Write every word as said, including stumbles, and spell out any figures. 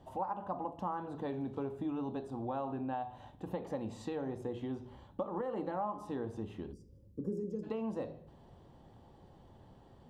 flat a couple of times, occasionally put a few little bits of weld in there to fix any serious issues, but really there aren't serious issues because it just dings it.